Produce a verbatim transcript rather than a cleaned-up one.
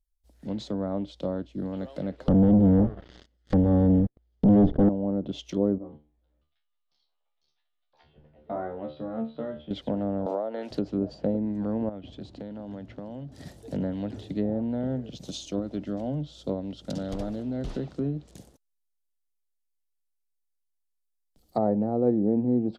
once the round starts, you're gonna gonna come in here, and then you're just gonna want to destroy them. Alright, once the round starts, you're just gonna run into the same room I was just in on my drone, and then once you get in there, just destroy the drones. So I'm just gonna run in there quickly. Alright, now that you're in here, just